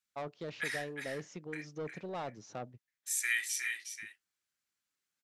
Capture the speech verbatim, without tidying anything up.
que ia chegar em dez segundos do outro lado, sabe? Sei, sei, sei.